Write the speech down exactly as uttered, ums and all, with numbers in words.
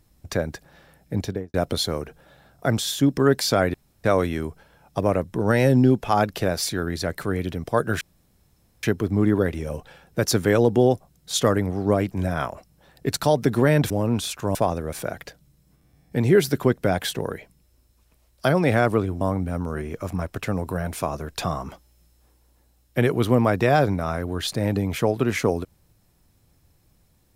content in today's episode. I'm super excited to tell you about a brand new podcast series I created in partnership with Moody Radio that's available starting right now. It's called The Grand One Strong Father Effect. And here's the quick backstory. I only have really long memory of my paternal grandfather, Tom. And it was when my dad and I were standing shoulder to shoulder